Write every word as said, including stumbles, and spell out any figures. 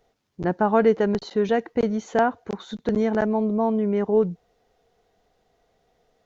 La parole est à Monsieur Jacques Pélissard, pour soutenir l'amendement numéro